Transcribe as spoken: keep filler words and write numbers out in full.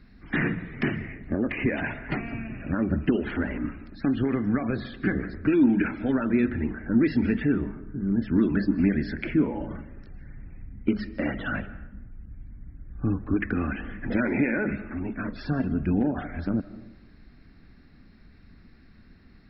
Now look here. Around the door frame. Some sort of rubber strip. It's glued all around the opening, and recently too. And this room isn't merely secure. It's airtight. Oh, good God. And down here, on the outside of the door, there's another...